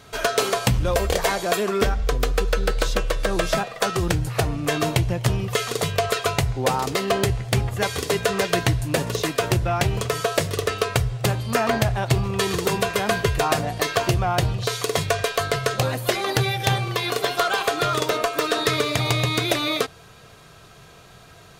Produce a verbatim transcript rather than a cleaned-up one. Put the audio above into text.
لو قلت حاجة غير لا انا جبتلك شقة وشقة دورين حمام بتكييف واعملك بيتزا ببيتنا ببيتنا تشد بعيد بتمنى اقوم من النوم جنبك على قد ما اعيش واسيب يغني في فرحنا وبكل